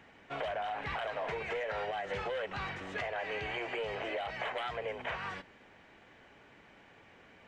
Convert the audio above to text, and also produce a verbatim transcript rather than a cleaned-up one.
but uh, I don't know who did or why they would. And I mean, you being the uh, prominent